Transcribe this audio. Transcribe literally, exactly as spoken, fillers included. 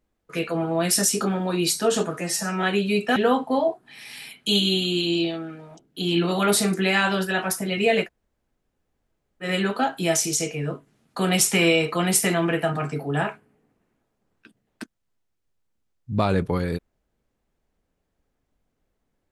porque como es así como muy vistoso, porque es amarillo y tal, loco, y, y luego los empleados de la pastelería le cambiaron de loca y así se quedó, con este, con este nombre tan particular. Vale, pues